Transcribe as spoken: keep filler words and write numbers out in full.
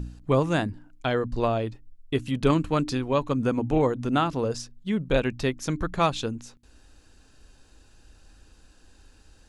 "Well then," I replied, "if you don't want to welcome them aboard the Nautilus, you'd better take some precautions."